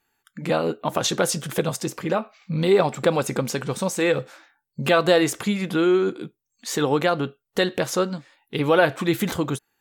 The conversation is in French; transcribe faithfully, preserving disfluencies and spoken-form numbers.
Garde... Enfin, je sais pas si tu le fais dans cet esprit-là, mais en tout cas, moi, c'est comme ça que je le ressens, c'est euh, garder à l'esprit de... C'est le regard de telle personne, et voilà, tous les filtres que